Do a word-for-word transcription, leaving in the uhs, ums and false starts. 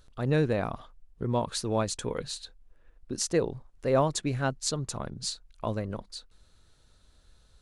"I know they are," remarks the wise tourist, "but still, they are to be had sometimes, are they not?"